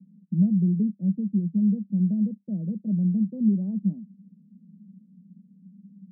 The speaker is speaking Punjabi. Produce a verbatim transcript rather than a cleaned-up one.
ਮੈਂ ਬਿਲਡਿੰਗ ਐਸੋਸੀਏਸ਼ਨ ਦੇ ਫੰਡਾਂ ਦੇ ਭੈੜੇ ਪ੍ਰਬੰਧਨ ਤੋਂ ਨਿਰਾਸ਼ ਹਾਂ।